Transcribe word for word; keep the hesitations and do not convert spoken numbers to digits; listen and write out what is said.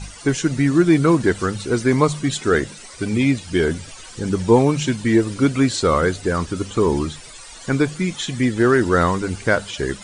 There should be really no difference, as they must be straight, the knees big, and the bones should be of goodly size down to the toes, and the feet should be very round and cat-shaped.